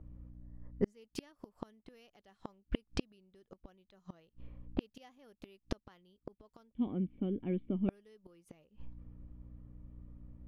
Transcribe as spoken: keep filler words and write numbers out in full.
যেতিয়া শোষণটোৱে এটা সংপৃক্তি বিন্দুত উপনীত হয় তেতিয়াহে অতিৰিক্ত পানী উপকণ্ঠ অঞ্চল আৰু চহৰলৈ বৈ যায়।